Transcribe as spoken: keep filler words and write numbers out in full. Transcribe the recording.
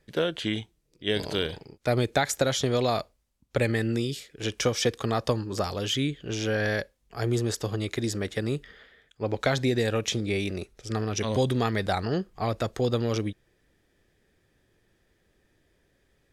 To či? Jak to je? Tam je tak strašne veľa premenných, že čo všetko na tom záleží, že aj my sme z toho niekedy zmetení, lebo každý jeden ročník je iný. To znamená, že ale... pôdu máme danú, ale tá pôda môže byť